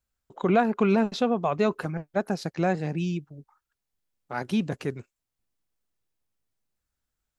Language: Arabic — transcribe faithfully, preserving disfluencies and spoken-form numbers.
كلها كلها شبه بعضيها، وكاميراتها شكلها غريب وعجيبة كده.